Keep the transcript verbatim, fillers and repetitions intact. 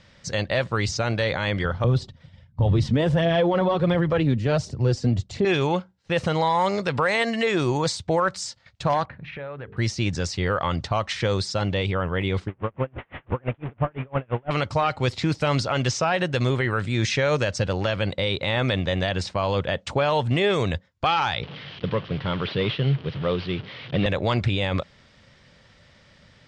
And every Sunday, I am your host, Colby Smith. I want to welcome everybody who just listened to Fifth and Long, the brand new sports talk show that precedes us here on Talk Show Sunday here on Radio Free Brooklyn. We're going to keep the party going at eleven o'clock with Two Thumbs Undecided, the movie review show. That's at eleven a.m., and then that is followed at twelve noon by The Brooklyn Conversation with Rosie, and then at one p.m.,